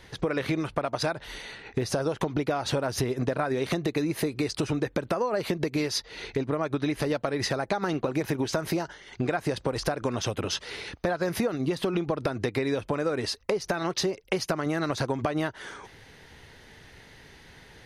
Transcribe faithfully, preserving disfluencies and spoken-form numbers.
por elegirnos para pasar estas dos complicadas horas de, de radio. Hay gente que dice que esto es un despertador, hay gente que es el programa que utiliza ya para irse a la cama. En cualquier circunstancia, gracias por estar con nosotros. Pero atención, y esto es lo importante, queridos ponedores, esta noche, esta mañana nos acompaña